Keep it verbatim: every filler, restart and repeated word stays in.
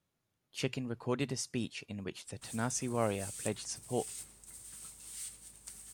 Chicken recorded a speech in which the Tanasi Warrior pledged support.